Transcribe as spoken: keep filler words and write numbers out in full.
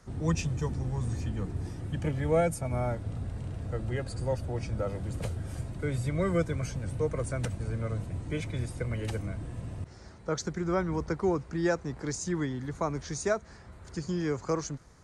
Очень теплый воздух идет. И прогревается она, как бы я бы сказал, что очень даже быстро. То есть зимой в этой машине сто процентов не замерзнете. Печка здесь термоядерная. Так что перед вами вот такой вот приятный, красивый Лифан икс шестьдесят в технике, в хорошем